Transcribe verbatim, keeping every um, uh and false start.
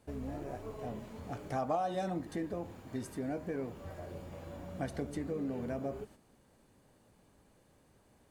Trabalha, não tinha questionar, pero mas estou tendo no grava